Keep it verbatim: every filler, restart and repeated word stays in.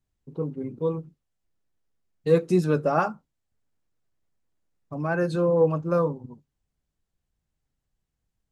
तो बिल्कुल। एक चीज बता, हमारे जो मतलब